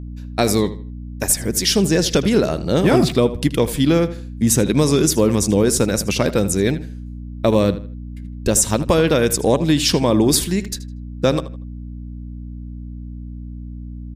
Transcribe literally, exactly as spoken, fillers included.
Also, das hört sich schon sehr stabil an, ne? Ja. Und ich glaube, gibt auch viele, wie es halt immer so ist, wollen was Neues dann erstmal scheitern sehen. Aber dass Handball da jetzt ordentlich schon mal losfliegt, dann